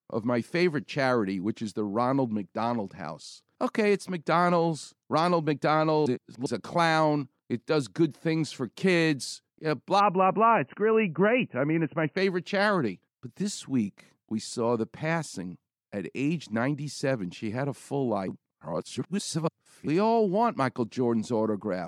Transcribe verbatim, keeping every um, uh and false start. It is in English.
of my favorite charity, which is the Ronald McDonald House. Okay, it's McDonald's. Ronald McDonald is a clown. It does good things for kids. Yeah, blah, blah, blah. It's really great. I mean, it's my favorite charity. But this week, we saw the passing at age ninety-seven. She had a full life. We all want Michael Jordan's autograph.